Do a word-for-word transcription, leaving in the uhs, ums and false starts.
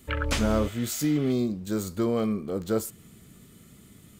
Now, if you see me just doing uh, just